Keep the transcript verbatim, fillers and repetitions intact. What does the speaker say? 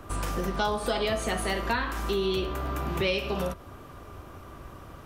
Entonces cada usuario se acerca y ve cómo